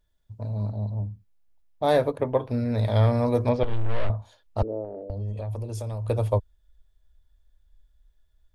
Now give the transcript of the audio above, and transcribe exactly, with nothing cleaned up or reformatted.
اه اه اه آه، هي فكرة برضه ان يعني انا من وجهة نظري ان هو على يعني فاضل سنة وكده.